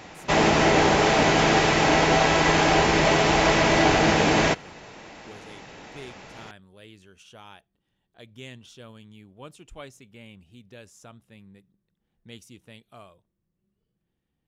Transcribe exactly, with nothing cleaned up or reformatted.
was a big-time laser shot. Again, showing you once or twice a game, he does something that makes you think, oh.